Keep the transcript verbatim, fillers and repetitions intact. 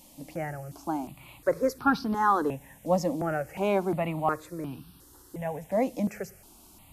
the piano and playing. But his personality wasn't one of, hey, everybody watch me. You know, it was very interest,